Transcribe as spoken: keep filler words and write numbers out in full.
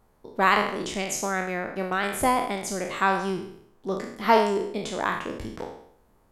radically transform your, your mindset and sort of how you look, how you interact with people.